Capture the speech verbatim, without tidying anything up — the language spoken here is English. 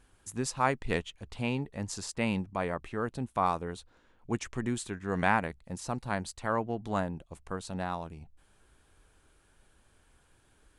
This high pitch attained and sustained by our Puritan fathers, which produced a dramatic and sometimes terrible blend of personality.